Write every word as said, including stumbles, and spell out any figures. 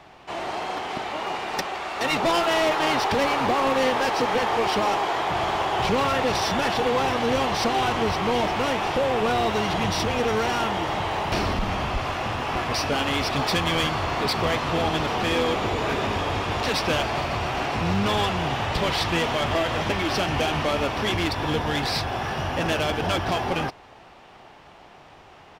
And he's bowled in, he's clean bowled in, that's a dreadful shot. Trying to smash it away on the onside was North, knowing full well that he's been swinging it around. Pakistanis continuing this great form in the field. Just a non-push there by Hart. I think he was undone by the previous deliveries in that over. No confidence.